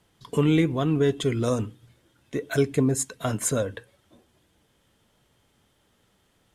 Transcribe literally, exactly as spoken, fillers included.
"Only one way to learn," the alchemist answered.